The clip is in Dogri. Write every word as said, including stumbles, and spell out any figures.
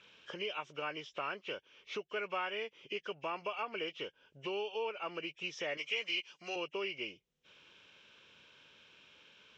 दक्खनी अफगानिस्तान च शुक्रवारें इक बंब हमले च दो होर अमरीकी सैनिकें दी मौत होई गई।